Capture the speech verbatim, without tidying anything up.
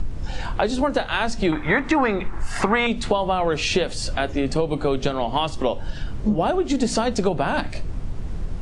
I just wanted to ask you, you're doing three twelve-hour shifts at the Etobicoke General Hospital. Why would you decide to go back?